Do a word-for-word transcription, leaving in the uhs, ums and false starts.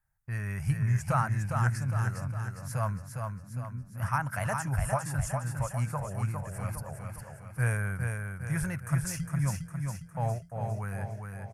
øh, helt nystartede virksomheder, som, som, som har en relativt høj sandsynlighed for ikke at overleve det første år. Øh, det er jo sådan et kontinuum, og, og øh,